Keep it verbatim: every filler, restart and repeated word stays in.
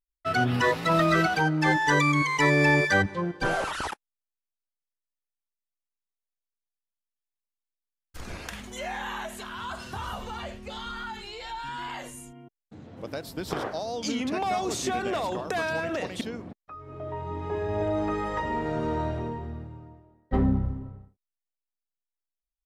Yes! Oh my God! Yes! But that's this is all new emotional damage.